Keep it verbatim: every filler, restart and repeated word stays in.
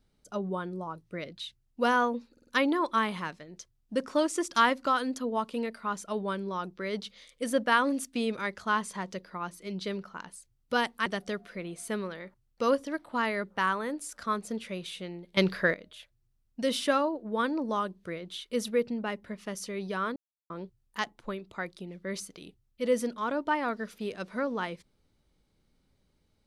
a one-log bridge. Well, I know I haven't. The closest I've gotten to walking across a one-log bridge is a balance beam our class had to cross in gym class, but I bet they're pretty similar. Both require balance, concentration, and courage. The show One Log Bridge is written by Professor Yan Zhang at Point Park University. It is an autobiography of her life